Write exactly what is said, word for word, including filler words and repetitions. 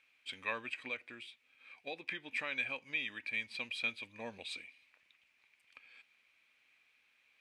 and garbage collectors, all the people trying to help me retain some sense of normalcy.